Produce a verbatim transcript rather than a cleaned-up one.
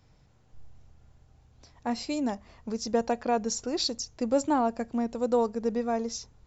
афина вы тебя так рады слышать ты бы знала как мы этого долго добивались